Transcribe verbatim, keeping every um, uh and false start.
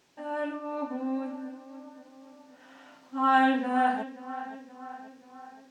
Alleluia. Alleluia.